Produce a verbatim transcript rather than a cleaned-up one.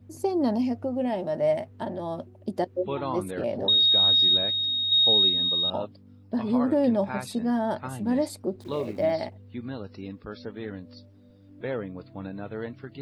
せんななひゃくぐらいまであのいたと思 Put うんで on すけれど、therefore as God's elect, holy and beloved, a heart of 夜の星 compassion, が素晴ら kindness, しく綺麗 lowliness, で、humility, and perseverance, bearing with one another and forgiving